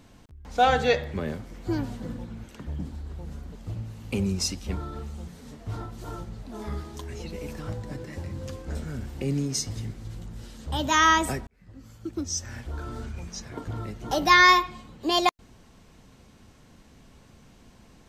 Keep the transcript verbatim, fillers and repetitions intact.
Sadece... Maya. Hı. En iyisi kim? Hayır Eda, hadi hadi. En iyisi kim? Eda. Ay. Serkan, Serkan. Eda. Eda. Melo.